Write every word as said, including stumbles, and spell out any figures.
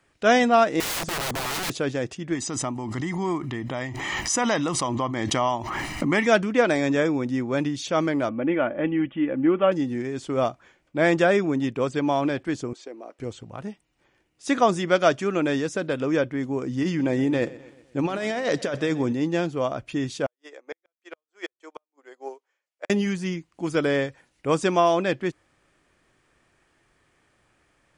တိုင်းရင်းသားအင်အားစုတွေချိုက်ချိုက်ထိတွေ့ဆက်ဆံဖို့ကတိကဝတ်တွေတိုင်းဆက်လက်လှုပ်ဆောင်သွားမယ့်အကြောင်းအမေရိကန်ဒုတိယနိုင်ငံခြားရေးဝန်ကြီးဝမ်ဒီရှာမန်ကမနေ့က အန် ယူ ဂျီ အမျိုးသားညီညွတ်ရေးအစိုးရနိုင်ငံခြားရေးဝန်ကြီးဒေါ်ဇင်မာအောင်နဲ့တွေ့ဆုံစဉ်မှာပြောဆိုပါတယ်။စစ်ကောင်စီဘက်ကကျူးလွန်တဲ့ရက်စက်တဲ့လုပ်ရပ်တွေကိုအရေးယူနိုင်ရေးနဲ့မြန်မာနိုင်ငံရဲ့အကျပ်အတည်းကိုငြိမ်းချမ်းစွာအဖြေရှာရေးအမေရိကန်ပြည်ထောင်စုရဲ့ကြိုးပမ်းမှုတွေကို အန် ယူ ဂျီ ကိုယ်စားလှယ်ဒေါ်ဇင်မာအောင်နဲ့တွေ့